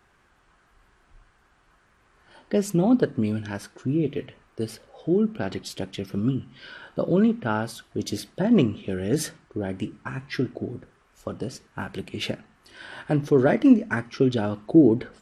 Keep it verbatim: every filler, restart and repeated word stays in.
Guys, now that Maven has created this whole project structure for me, the only task which is pending here is to write the actual code for this application. And for writing the actual Java code